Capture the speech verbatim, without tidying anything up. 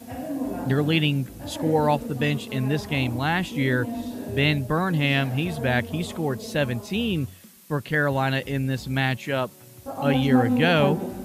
their leading scorer off the bench in this game last year. Ben Burnham, he's back. He scored seventeen for Carolina in this matchup a year ago.